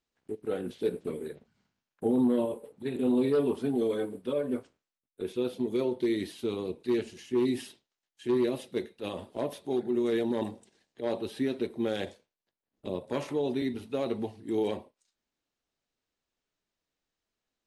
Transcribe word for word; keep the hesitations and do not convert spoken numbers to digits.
Ukraiņas teritorijā. Un diezgan lielu ziņojumu daļu es esmu veltījis tieši šīs, šī aspektā atspoguļojumam, kā tas ietekmē pašvaldības darbu, jo